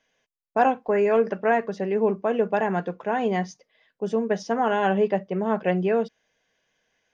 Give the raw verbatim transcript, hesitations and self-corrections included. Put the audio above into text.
Paraku ei olda praegusel juhul palju paremad Ukrainast, kus umbes samal ajal hõigati maha grandioosne